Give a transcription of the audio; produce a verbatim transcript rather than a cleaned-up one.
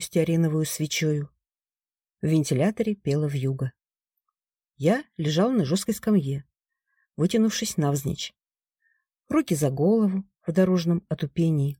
стеариновую свечою. В вентиляторе пела вьюга. Я лежал на жесткой скамье, вытянувшись навзничь. Руки за голову в дорожном отупении.